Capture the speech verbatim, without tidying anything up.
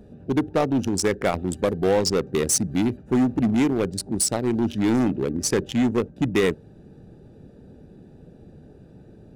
O deputado José Carlos Barbosa, P S B, foi o primeiro a discursar elogiando a iniciativa que deve